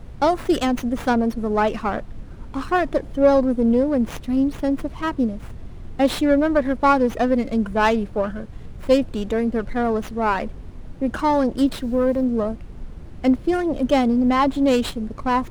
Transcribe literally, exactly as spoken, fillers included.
Elsie answered the summons with a light heart, a heart that thrilled with a new and strange sense of happiness, as she remembered her father's evident anxiety for her safety during their perilous ride, recalling each word and look, and feeling again in imagination the clasp